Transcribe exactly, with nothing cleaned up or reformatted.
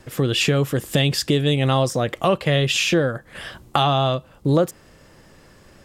for the show for Thanksgiving, and I was like, okay, sure. Uh, let's